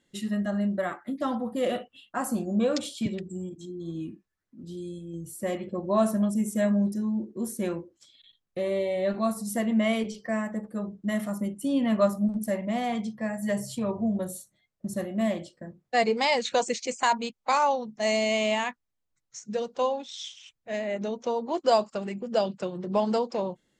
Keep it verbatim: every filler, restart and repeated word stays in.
Deixa eu tentar lembrar. Então, porque, assim, o meu estilo de, de, de série que eu gosto, eu não sei se é muito o seu. É, eu gosto de série médica, até porque eu, né, faço medicina, eu gosto muito de série médica. Você já assistiu algumas com série médica? Série médica, eu assisti, sabe qual? É a Doutor, é, Doutor Good Doctor, The Good Doctor, do Bom Doutor.